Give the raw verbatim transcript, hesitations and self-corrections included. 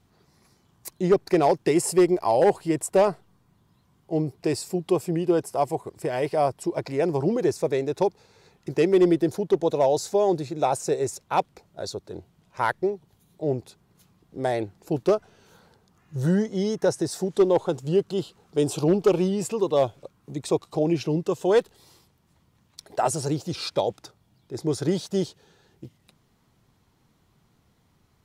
ich habe genau deswegen auch jetzt da, um das Futter für mich da jetzt einfach für euch auch zu erklären, warum ich das verwendet habe, indem, wenn ich mit dem Futterboard rausfahre und ich lasse es ab, also den Haken und mein Futter, will ich, dass das Futter nachher wirklich, wenn es runterrieselt oder wie gesagt konisch runterfällt, dass es richtig staubt. Das muss richtig,